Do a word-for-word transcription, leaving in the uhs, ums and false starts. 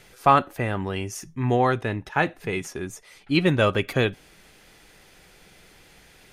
font families more than typefaces, even though they could